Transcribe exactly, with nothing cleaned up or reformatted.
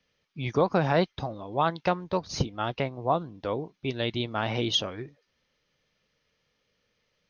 如果佢喺銅鑼灣金督馳馬徑搵唔到便利店買汽水